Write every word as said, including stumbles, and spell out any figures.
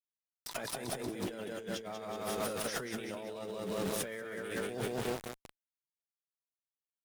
I think we've done a good job of treating all of them fair and equal.